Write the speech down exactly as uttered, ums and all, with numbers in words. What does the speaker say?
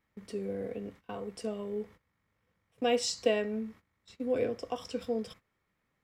deur, een auto. Of mijn stem. Misschien hoor je wat de achtergrond.